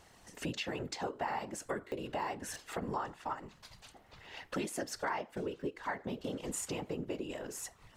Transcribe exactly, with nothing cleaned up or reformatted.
featuring tote bags or goodie bags from Lawn Fawn. Please subscribe for weekly card making and stamping videos.